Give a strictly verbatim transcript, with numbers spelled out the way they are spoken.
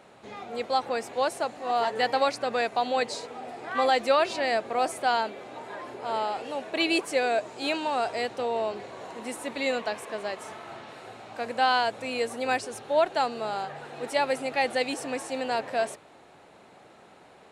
Неплохой способ для того, чтобы помочь молодежи, просто ну, привить им эту дисциплину, так сказать. Когда ты занимаешься спортом, у тебя возникает зависимость именно к спорту.